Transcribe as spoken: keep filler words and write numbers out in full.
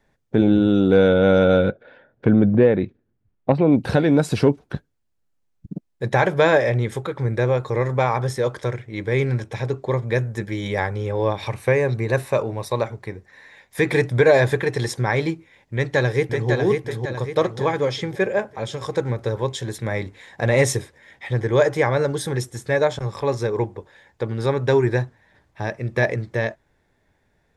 في ال في المداري اصلا تخلي الناس تشك. انت عارف بقى، يعني فكك من ده بقى، قرار بقى عبثي اكتر يبين ان اتحاد الكوره بجد بي يعني هو حرفيا بيلفق ومصالح وكده. فكره برقه فكره الاسماعيلي، ان انت لغيت ان انت لغيت الهبوط انت لغيت وكترت واحد وعشرين فرقه علشان خاطر ما تهبطش الاسماعيلي. انا اسف، احنا دلوقتي عملنا موسم الاستثناء ده عشان نخلص زي اوروبا. طب نظام الدوري ده، ها انت انت